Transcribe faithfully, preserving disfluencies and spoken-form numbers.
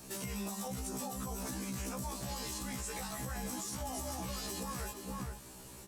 In my ultimate company. Now I'm on these streets, I got a brand new song. Learn the word.